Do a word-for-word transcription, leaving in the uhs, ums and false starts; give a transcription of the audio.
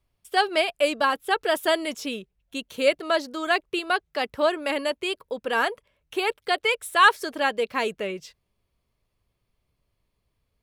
वास्तवमे एहि बातसँ प्रसन्न छी कि खेत मजदूरक टीमक कठोर मेहनतिक उपरान्त खेत कतेक साफ सुथरा देखाइत अछि।